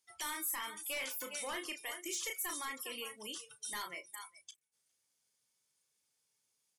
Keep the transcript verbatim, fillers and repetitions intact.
कप्तान सैम केर फुटबॉल के प्रतिष्ठित सम्मान के लिए हुई नामित।